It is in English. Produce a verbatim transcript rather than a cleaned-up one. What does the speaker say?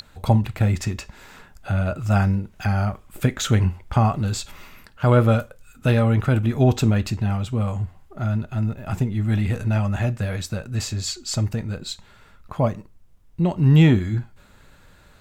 complicated uh, than our fixed-wing partners. However, they are incredibly automated now as well. And, and I think you really hit the nail on the head there, is that this is something that's quite not new,